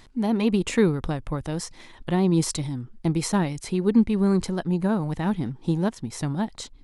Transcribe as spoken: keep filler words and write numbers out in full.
"That may be true," replied Porthos, "but I am used to him, and besides, he wouldn't be willing to let me go without him, he loves me so much."